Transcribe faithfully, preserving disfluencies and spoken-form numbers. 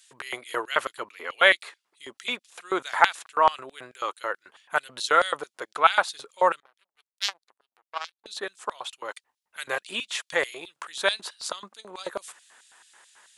Being irrevocably awake, you peep through the half-drawn window curtain and observe that the glass is ornamented with devices in frostwork, and that each pane presents something like a